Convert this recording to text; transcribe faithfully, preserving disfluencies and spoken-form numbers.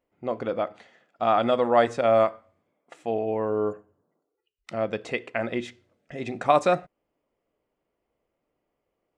Not good at that. Uh, another writer for uh, The Tick and Ag Agent Carter.